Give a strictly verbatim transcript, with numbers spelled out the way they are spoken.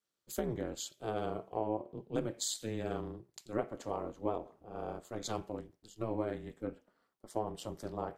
fingers uh, or limits the, um, the repertoire as well. Uh, for example, there's no way you could perform something like